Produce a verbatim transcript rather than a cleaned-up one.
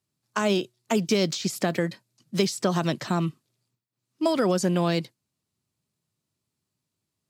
I, I did, she stuttered. They still haven't come. Mulder was annoyed.